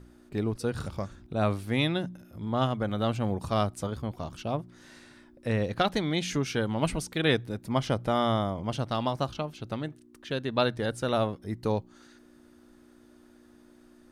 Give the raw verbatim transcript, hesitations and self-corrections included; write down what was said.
כאילו צריך להבין מה הבן אדם שמולך צריך ממך עכשיו. הכרתי מישהו שממש מזכיר לי את מה שאתה, מה שאתה אמרת עכשיו, שתמיד כשהייתי בא להתייעץ אליו איתו,